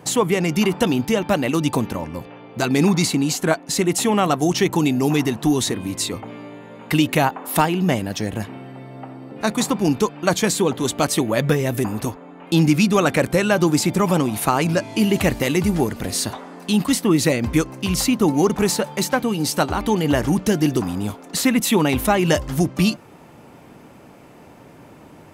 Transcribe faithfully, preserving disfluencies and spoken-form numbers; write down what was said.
sovviene direttamente al pannello di controllo. Dal menu di sinistra seleziona la voce con il nome del tuo servizio. Clicca File Manager. A questo punto l'accesso al tuo spazio web è avvenuto. Individua la cartella dove si trovano i file e le cartelle di WordPress. In questo esempio, il sito WordPress è stato installato nella root del dominio. Seleziona il file W P